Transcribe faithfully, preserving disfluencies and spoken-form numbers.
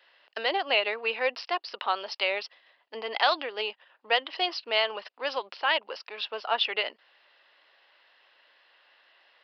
A minute later we heard steps upon the stairs, and an elderly, red-faced man with grizzled side whiskers was ushered in.